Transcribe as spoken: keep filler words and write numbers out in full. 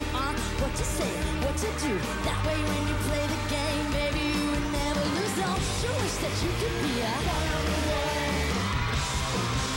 on what you say, what you do. That way when you play the game, baby, you would never lose. Don't you wish that you could be a